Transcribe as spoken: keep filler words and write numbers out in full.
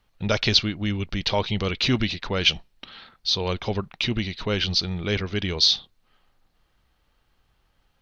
In that case, we, we would be talking about a cubic equation. So I'll cover cubic equations in later videos.